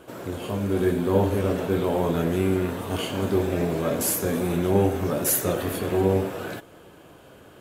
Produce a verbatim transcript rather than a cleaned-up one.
الحمد لله رب العالمين، احمده و استعینه و استغفره